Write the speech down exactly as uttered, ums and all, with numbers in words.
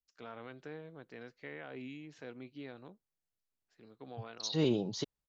Claramente me tienes que ahí ser mi guía, ¿no? Decirme como, bueno, Sí, sí.